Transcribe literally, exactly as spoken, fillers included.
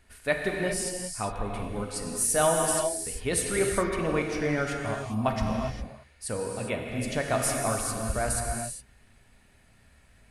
effectiveness, how protein works in cells, the history of protein and weight trainers, uh, much more. So again, please check out C R C Press.